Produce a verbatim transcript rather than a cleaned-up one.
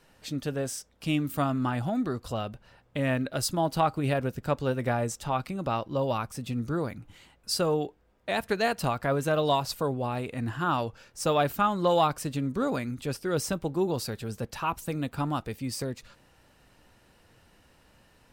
To this came from my homebrew club and a small talk we had with a couple of the guys talking about low oxygen brewing. So after that talk, I was at a loss for why and how. So I found low oxygen brewing just through a simple Google search. It was the top thing to come up if you search